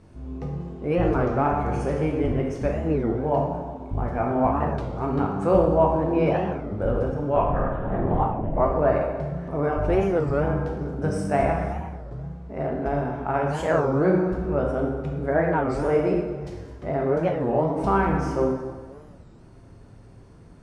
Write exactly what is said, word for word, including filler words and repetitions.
Yeah, my doctor said he didn't expect me to walk like I'm walking. I'm not full walking yet, but with a walker and walk part way. I'm real pleased with the, the staff. And uh, I share a room with a very nice lady, and we're getting along fine, so